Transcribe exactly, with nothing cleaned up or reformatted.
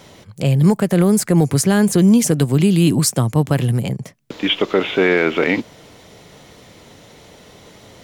Enemu katalonskemu poslancu niso dovolili vstopa v parlament. Tisto, kar se je zaenkrat